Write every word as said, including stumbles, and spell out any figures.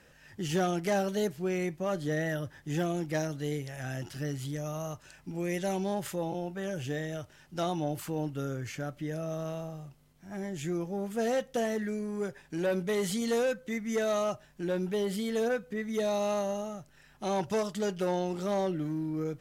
J'en gardais, pouvez pas dire, j'en gardais un trésor, boué dans mon fond bergère, dans mon fond de chapia. Un jour ouvait un loup, le mbési le pubia, le mbési le pubia, emporte le don grand loup,